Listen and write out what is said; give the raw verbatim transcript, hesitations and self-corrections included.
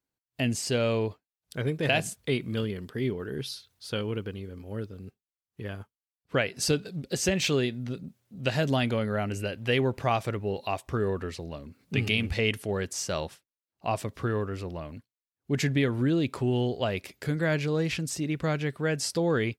And so I think they that's, had eight million pre-orders, so it would have been even more than, yeah. Right. So th- essentially, the, the headline going around is that they were profitable off pre-orders alone. The mm-hmm. game paid for itself off of pre-orders alone, which would be a really cool, like, congratulations, C D Projekt Red story.